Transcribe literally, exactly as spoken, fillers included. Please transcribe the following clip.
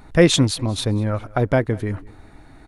Patience, Monseigneur, I beg of you.